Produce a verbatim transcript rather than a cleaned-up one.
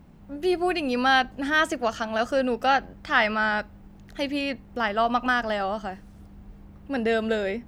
พี่พูดอย่างนี้มาห้าสิบกว่าครั้งแล้วคือหนูก็ถ่ายมาให้พี่หลายรอบมากๆแล้วอะค่ะเหมือนเดิมเลย